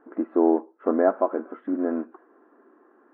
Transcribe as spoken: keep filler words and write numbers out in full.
die so schon mehrfach in verschiedenen